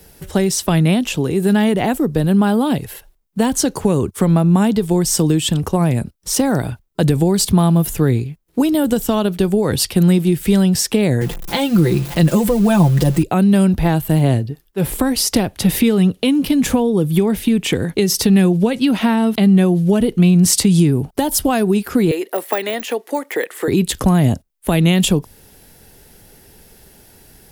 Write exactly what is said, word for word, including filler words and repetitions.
place financially than I had ever been in my life. That's a quote from a My Divorce Solution client, Sarah, a divorced mom of three. We know the thought of divorce can leave you feeling scared, angry, and overwhelmed at the unknown path ahead. The first step to feeling in control of your future is to know what you have and know what it means to you. That's why we create a financial portrait for each client. Financial